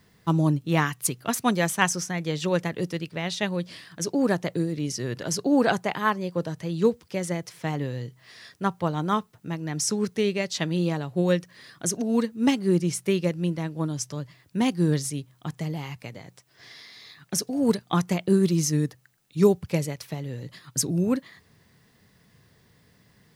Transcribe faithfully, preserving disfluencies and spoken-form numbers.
amon játszik. Azt mondja a százhuszonegyes Zsoltár ötödik verse, hogy az Úr a te őriződ, az Úr a te árnyékod a te jobb kezed felől. Nappal a nap meg nem szúr téged, sem éjjel a hold, az Úr megőriz téged minden gonosztól, megőrzi a te lelkedet. Az Úr a te őriződ jobb kezed felől. Az Úr